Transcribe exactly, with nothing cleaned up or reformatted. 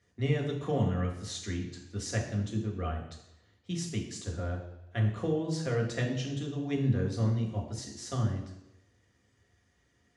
Near the corner of the street, the second to the right, he speaks to her and calls her attention to the windows on the opposite side.